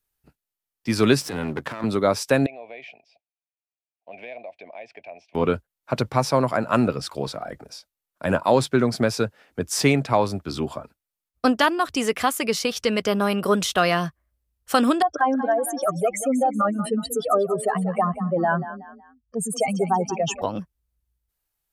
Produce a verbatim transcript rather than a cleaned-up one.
Die Solistinnen bekamen sogar Standing Ovations. Und während auf dem Eis getanzt wurde, hatte Passau noch ein anderes Großereignis. Eine Ausbildungsmesse mit zehntausend Besuchern. Und dann noch diese krasse Geschichte mit der neuen Grundsteuer. Von hundertdreiunddreißig auf sechshundertneunundfünfzig Euro für eine Gartenvilla. Das ist ja ein gewaltiger Sprung.